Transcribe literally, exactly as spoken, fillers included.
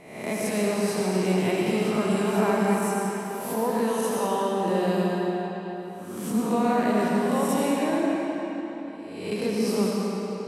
echt heel sommige dingen. En ik geef gewoon heel vaak het voorbeeld van de voetballer en de voetbaltrainer. Ik heb dus wat